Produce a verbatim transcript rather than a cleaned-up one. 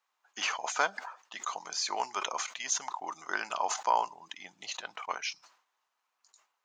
Ich hoffe, die Kommission wird auf diesem guten Willen aufbauen und ihn nicht enttäuschen.